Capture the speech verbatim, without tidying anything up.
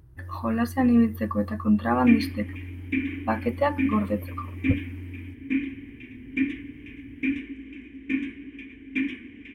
Jolasean ibiltzeko eta kontrabandistek paketeak gordetzeko.